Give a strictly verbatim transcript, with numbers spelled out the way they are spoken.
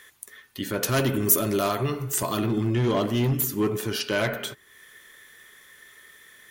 Die Verteidigungsanlagen, vor allem um New Orleans, wurden verstärkt.